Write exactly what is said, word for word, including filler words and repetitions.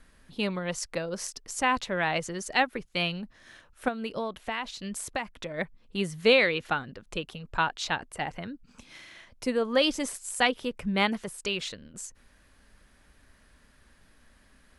humorous ghost satirizes everything from the old-fashioned specter, he's very fond of taking pot shots at him, to the latest psychic manifestations.